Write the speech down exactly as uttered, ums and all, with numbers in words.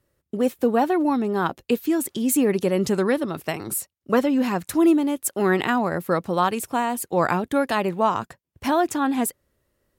With the weather warming up, it feels easier to get into the rhythm of things. Whether you have twenty minutes or an hour for a Pilates class or outdoor guided walk, Peloton has